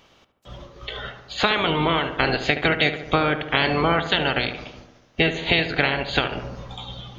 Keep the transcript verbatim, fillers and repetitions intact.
Simon Munn, the security expert and mercenary, is his grandson.